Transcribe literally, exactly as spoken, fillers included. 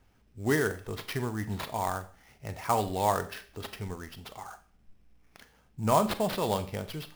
where those tumor regions are and how large those tumor regions are. Non-small cell lung cancers